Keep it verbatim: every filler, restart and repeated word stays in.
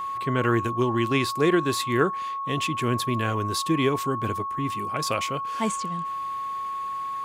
documentary that will release later this year, and she joins me now in the studio for a bit of a preview. Hi, Sasha. Hi, Stephen.